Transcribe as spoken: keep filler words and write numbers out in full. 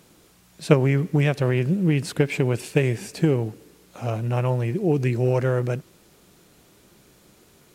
So we, we have to read, read Scripture with faith too, uh, not only the order, but